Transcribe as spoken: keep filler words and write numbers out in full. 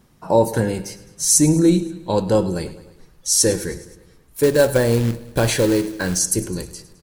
alternate singly or doubly, severed, feather-veined, petiolate and stipulate.